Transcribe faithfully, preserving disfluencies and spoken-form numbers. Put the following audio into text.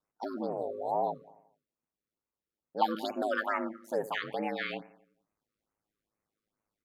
โอ้โหลองคิดดูแล้วกันสื่อสารกันยังไง